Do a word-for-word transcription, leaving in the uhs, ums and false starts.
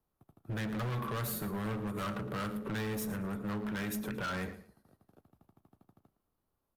They go across the world without a birthplace and with no place to die.